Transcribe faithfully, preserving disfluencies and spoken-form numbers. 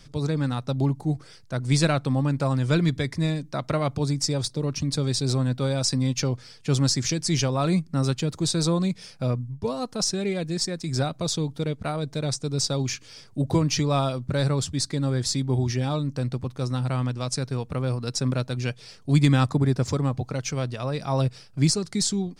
pozrieme na tabuľku, tak vyzerá to momentálne veľmi pekne. Tá prvá pozícia v storočnicovej sezóne, to je asi niečo, čo sme si všetci želali na začiatku sezóny. Bola tá séria desiatich zápasov, ktoré práve teraz teda sa už ukončila prehrou v Spišskej Novej Vsi, bohužiaľ. Tento podcast nahrávame dvadsiateho prvého decembra, takže uvidíme, ako bude tá forma pokračovať ďalej, ale výsledky sú